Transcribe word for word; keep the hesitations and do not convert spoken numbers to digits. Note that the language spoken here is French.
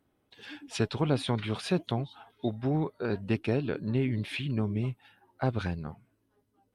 Cette relation dure sept ans, au bout desquels naît une fille nommée Abrenne.